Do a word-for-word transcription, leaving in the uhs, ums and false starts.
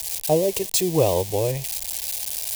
I like it too well, boy.